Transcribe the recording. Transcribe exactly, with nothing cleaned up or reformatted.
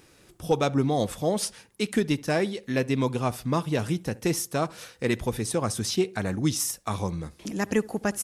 probablement en France, et que détaille la démographe Maria Rita Testa. Elle est professeure associée à la Luiss à Rome.